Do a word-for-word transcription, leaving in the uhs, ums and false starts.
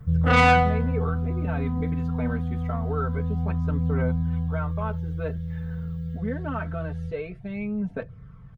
maybe, or maybe not, maybe disclaimer is too strong a word, but just like some sort of ground thoughts is that we're not going to say things that